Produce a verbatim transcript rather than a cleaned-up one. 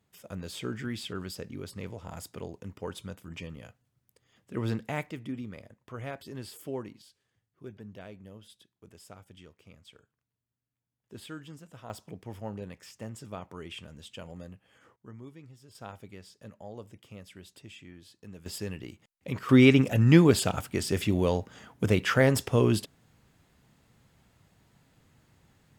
on the surgery service at U S Naval Hospital in Portsmouth, Virginia. There was an active duty man, perhaps in his forties, who had been diagnosed with esophageal cancer. The surgeons at the hospital performed an extensive operation on this gentleman, removing his esophagus and all of the cancerous tissues in the vicinity, and creating a new esophagus, if you will, with a transposed